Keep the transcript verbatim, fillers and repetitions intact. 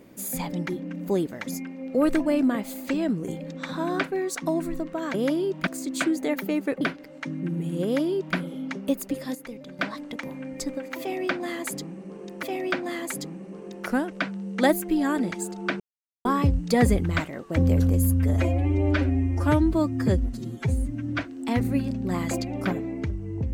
seventy flavors. Or the way my family hovers over the box. Maybe picks to choose their favorite week. Maybe it's because they're delectable to the very last, very last crumb. Let's be honest. Why does it matter when they're this good? Crumbl cookies. Every last crumb.